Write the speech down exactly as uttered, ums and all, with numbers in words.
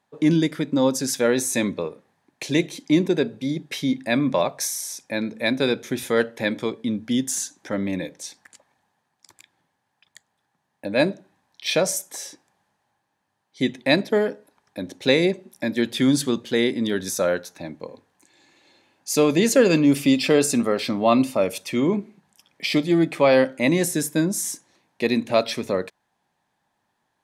in Liquid Notes is very simple. Click into the B P M box and enter the preferred tempo in beats per minute. And then just hit enter and play, and your tunes will play in your desired tempo. So these are the new features in version one point five point two. Should you require any assistance, get in touch with our